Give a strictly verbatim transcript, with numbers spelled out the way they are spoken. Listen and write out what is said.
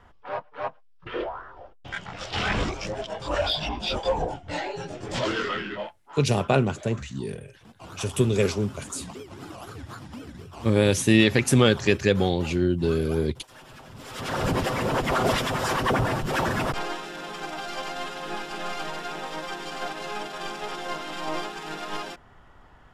Écoute, j'en parle, Martin, puis euh, je retournerai jouer une partie. Euh, c'est effectivement un très très bon jeu de...